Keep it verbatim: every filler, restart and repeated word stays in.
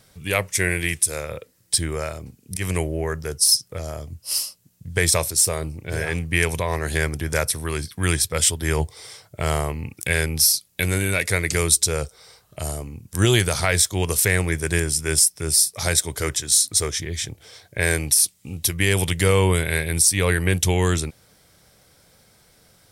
the opportunity to to um, give an award that's um, based off his son yeah. and be able to honor him and do that's a really really special deal. Um, and and then that kind of goes to um, really the high school, the family that is this this high school coaches association, and to be able to go and, and see all your mentors and